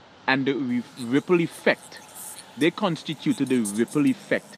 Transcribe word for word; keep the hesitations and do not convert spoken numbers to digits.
and the ripple effect. They constituted the ripple effect